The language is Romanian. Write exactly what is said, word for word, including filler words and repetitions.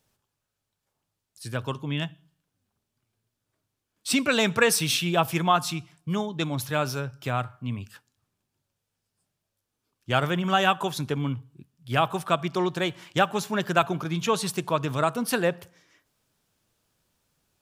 Sunteți de acord cu mine? Simplele impresii și afirmații nu demonstrează chiar nimic. Iar venim la Iacov, suntem în Iacov, capitolul trei. Iacov spune că dacă un credincios este cu adevărat înțelept,